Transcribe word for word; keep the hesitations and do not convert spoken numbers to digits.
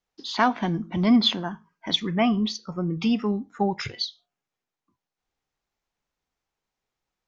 The southern peninsula has remains of a medieval fortress.